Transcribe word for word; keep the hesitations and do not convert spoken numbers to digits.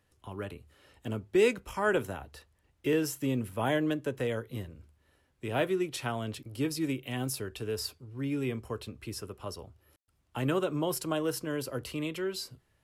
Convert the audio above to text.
already. And a big part of that is the environment that they are in. The Ivy League Challenge gives you the answer to this really important piece of the puzzle. I know that most of my listeners are teenagers,